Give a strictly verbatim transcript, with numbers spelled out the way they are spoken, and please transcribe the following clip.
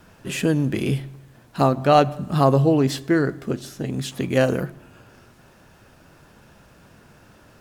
It shouldn't be. How God, how the Holy Spirit puts things together.